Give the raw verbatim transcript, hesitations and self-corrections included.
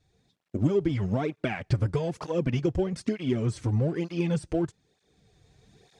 We'll be right back to the Golf Club at Eagle Point Studios for more Indiana sports.